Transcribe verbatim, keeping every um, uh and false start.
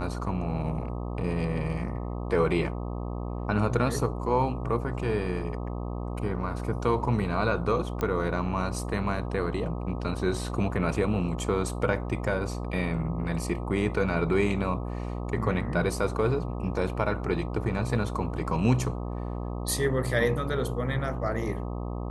más como eh, teoría. A nosotros nos Ok. tocó un profe que, que más que todo combinaba las dos, pero era más tema de teoría. Entonces como que no hacíamos muchas prácticas en el circuito, en Arduino, que conectar Ujú. estas cosas. Entonces para el proyecto final se nos complicó mucho. Sí, porque ahí es donde los ponen a parir.